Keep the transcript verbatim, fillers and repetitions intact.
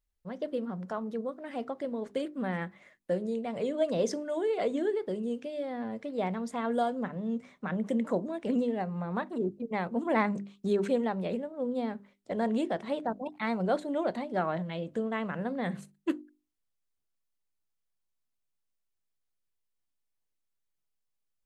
Mấy cái phim Hồng Kông, Trung Quốc nó hay có cái mô típ mà tự nhiên đang yếu cái nhảy xuống núi ở dưới, cái tự nhiên cái ờ, cái già năm sao lên mạnh mạnh kinh khủng á, kiểu như là mà mắc gì phim nào cũng làm, nhiều phim làm vậy lắm luôn nha. Cho nên biết là thấy tao thấy ai mà rớt xuống núi là thấy rồi thằng này tương lai mạnh lắm nè.